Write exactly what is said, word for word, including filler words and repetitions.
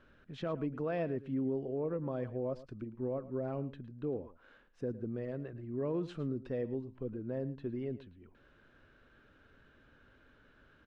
"I shall be glad if you will order my horse to be brought round to the door," said the man, and he rose from the table to put an end to the interview.